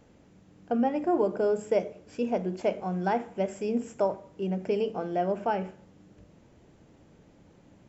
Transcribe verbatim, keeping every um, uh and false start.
a medical worker said she had to check on live vaccines stored in a clinic on level five